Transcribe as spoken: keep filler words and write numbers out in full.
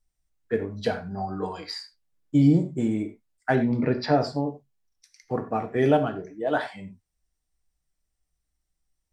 pero ya no lo es. Y eh, hay un rechazo por parte de la mayoría de la gente